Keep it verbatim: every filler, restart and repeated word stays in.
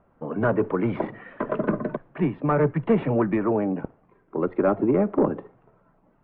Oh, not the police. Please, my reputation will be ruined. Well, let's get out to the airport.